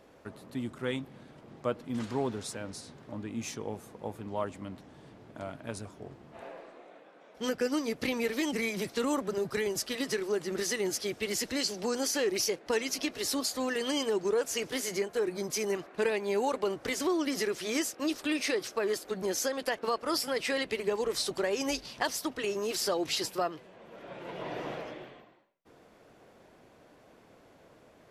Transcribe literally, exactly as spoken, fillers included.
to Ukraine, but in a broader sense on the issue of, of enlargement uh, as a whole. Накануне премьер Венгрии Виктор Орбан и украинский лидер Владимир Зеленский пересеклись в Буэнос-Айресе. Политики присутствовали на инаугурации президента Аргентины. Ранее Орбан призвал лидеров ЕС не включать в повестку дня саммита вопрос о начале переговоров с Украиной о вступлении в сообщество.